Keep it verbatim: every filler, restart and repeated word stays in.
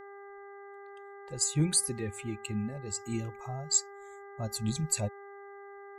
Das jüngste der vier Kinder des Ehepaars war zu diesem Zeitpunkt